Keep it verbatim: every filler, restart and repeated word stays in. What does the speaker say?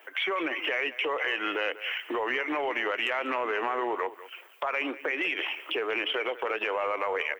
acciones que ha hecho el eh, gobierno bolivariano de Maduro para impedir que Venezuela fuera llevada a la O E A.